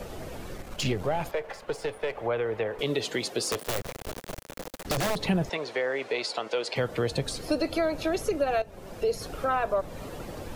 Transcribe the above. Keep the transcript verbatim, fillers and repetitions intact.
geographic specific, whether they're industry specific. So those kind of things vary based on those characteristics. So the characteristics that I describe are